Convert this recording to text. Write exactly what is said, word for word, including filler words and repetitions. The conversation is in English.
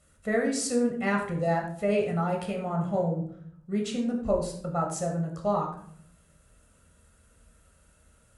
Very soon after that, Faye and I came on home, reaching the post about seven o'clock.